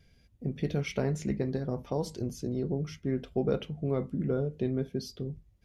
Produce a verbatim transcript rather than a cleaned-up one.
In Peter Steins legendärer "Faust"-Inszenierung spielt Robert Hunger-Bühler den Mephisto.